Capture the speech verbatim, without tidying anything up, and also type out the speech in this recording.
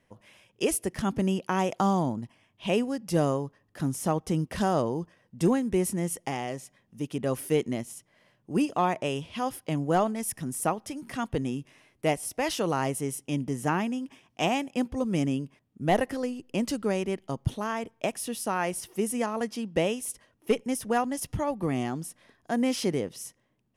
It's the company I own, Haywood Doe Consulting Co., doing business as Vicky Doe Fitness. We are a health and wellness consulting company that specializes in designing and implementing medically integrated applied exercise physiology-based fitness wellness programs, initiatives.